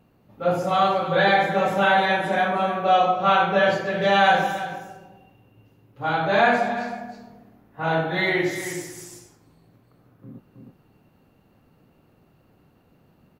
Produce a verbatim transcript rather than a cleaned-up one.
The song breaks the silence among the farthest guests. Farthest heartbeats.